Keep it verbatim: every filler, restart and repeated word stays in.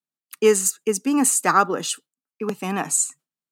is, is being established within us.